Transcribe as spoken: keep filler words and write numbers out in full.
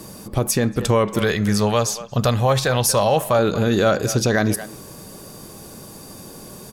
Patient betäubt oder irgendwie sowas. Und dann horcht er noch so auf, weil, äh, ja, ist halt ja gar nicht